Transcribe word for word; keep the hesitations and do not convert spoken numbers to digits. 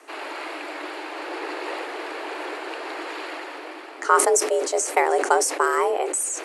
Coffin's Beach is fairly close by. It's